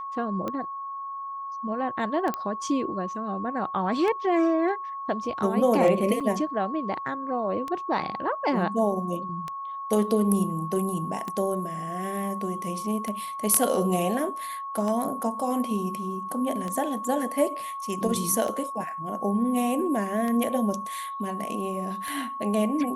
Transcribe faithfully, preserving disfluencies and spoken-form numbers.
Xong rồi mỗi lần mỗi lần ăn rất là khó chịu, và xong rồi bắt đầu ói hết ra á, thậm chí Đúng ói rồi cả đấy, những thế cái nên gì là trước đó mình đã ăn rồi, vất vả lắm bạn đúng ạ. rồi. Tôi tôi nhìn tôi nhìn bạn tôi mà tôi thấy thấy, thấy sợ nghé lắm. Có có con thì thì công nhận là rất là rất là thích, chỉ tôi chỉ Ừ. sợ cái khoảng là ốm nghén, mà nhỡ đâu mà mà lại ờ, nghén